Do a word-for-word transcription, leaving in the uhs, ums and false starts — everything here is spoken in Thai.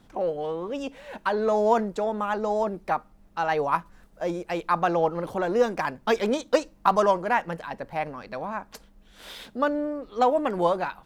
โถ่อโลนโจมาโลนกับอะไรวะไอไออับบาโลนมันคนละเรื่องกันเอ้ยอย่างนี้เอ้ยอับบาโลนก็ได้มันจะอาจจะแพงหน่อยแต่ว่ามันเราว่ามันเวิร์กอะ